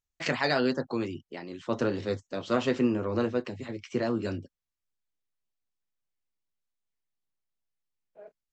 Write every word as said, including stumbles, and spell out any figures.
اخر حاجه عجبتك كوميدي يعني الفتره اللي فاتت؟ انا بصراحه شايف ان رمضان اللي فات كان فيه حاجات كتير قوي جامده.